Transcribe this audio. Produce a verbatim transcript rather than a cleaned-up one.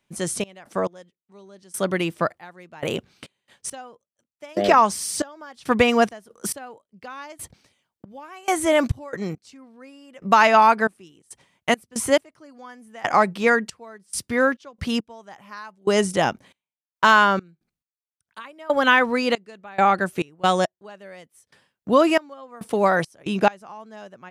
to stand up for religious liberty for everybody. So thank y'all so much for being with us. So guys, why is it important to read biographies, and specifically ones that are geared towards spiritual people that have wisdom? Um, I know when I read a good biography, well, it, whether it's William Wilberforce, you guys all know that my